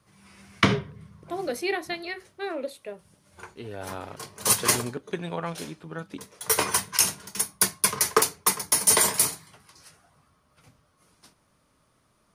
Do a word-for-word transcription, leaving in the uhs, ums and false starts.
Tahu nggak sih rasanya? Halus dah. Iya, bisa dianggapin orang kayak gitu berarti.